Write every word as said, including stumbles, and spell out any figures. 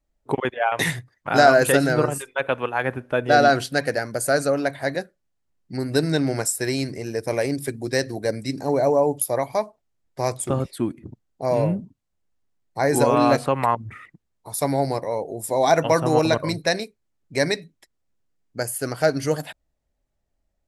كوميدي يا عم. لا آه، لا، مش عايزين استنى نروح بس. للنكد والحاجات التانية لا لا، دي. مش نكد يا عم، بس عايز اقول لك حاجه. من ضمن الممثلين اللي طالعين في الجداد وجامدين قوي قوي قوي بصراحه، طه طه دسوقي. دسوقي. اه. امم. عايز اقول وعصام لك عمرو. عصام عمر. اه وف- وعارف برضو عصام اقول عمر لك اه. مين تاني جامد، بس ما خد مش واخد